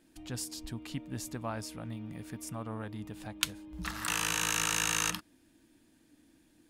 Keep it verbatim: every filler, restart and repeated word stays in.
just to keep this device running if it's not already defective.